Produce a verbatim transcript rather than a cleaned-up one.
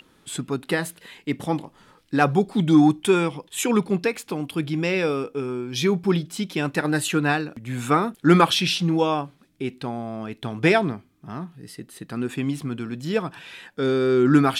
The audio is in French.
ce podcast et prendre là beaucoup de hauteur sur le contexte entre guillemets euh, euh, géopolitique et international du vin. Le marché chinois est en, est en berne, hein, et c'est, c'est un euphémisme de le dire. Euh, le marché